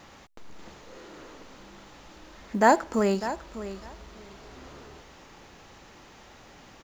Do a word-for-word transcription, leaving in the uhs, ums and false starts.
дак плей